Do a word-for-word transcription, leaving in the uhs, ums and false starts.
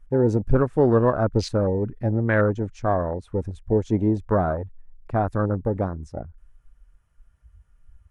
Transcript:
There is a pitiful little episode in the marriage of Charles with his Portuguese bride, Catherine of Braganza.